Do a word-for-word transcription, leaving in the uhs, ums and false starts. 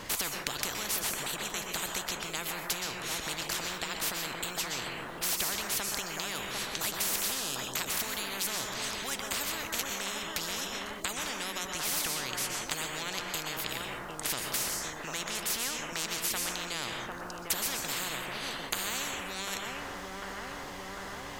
their bucket list that maybe they thought they could never do. Maybe coming back from an injury, starting something new, like skiing at forty years old. Whatever it may be, I want to know about these stories, and I want to interview folks. Maybe it's you, maybe it's someone you know. Doesn't matter. I want